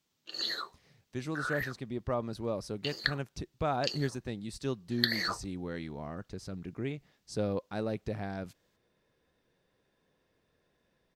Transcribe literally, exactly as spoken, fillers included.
Visual distractions can be a problem as well. So get kind of, t- but here's the thing. You still do need to see where you are to some degree. So I like to have